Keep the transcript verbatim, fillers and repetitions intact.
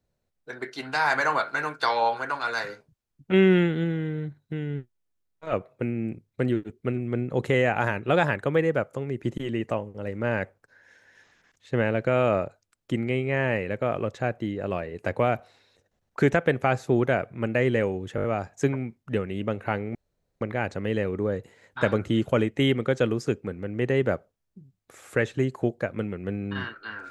เดินไปกินได้ไม่ต้องแบบไม่ต้องจองไม่ต้องอะไรอืมอืมอืมแบบมันมันอยู่มันมันโอเคอะอาหารแล้วก็อาหารก็ไม่ได้แบบต้องมีพิธีรีตองอะไรมากใช่ไหมแล้วก็กินง่ายๆแล้วก็รสชาติดีอร่อยแต่ว่าคือถ้าเป็นฟาสต์ฟู้ดอะมันได้เร็วใช่ป่ะซึ่งเดี๋ยวนี้บางครั้งมันก็อาจจะไม่เร็วด้วยแต่บางทีอ่าควอลิตี้มันก็จะรู้สึกเหมือนมันไม่ได้แบบ freshly cook อะมันเหมือนมันอืมอืม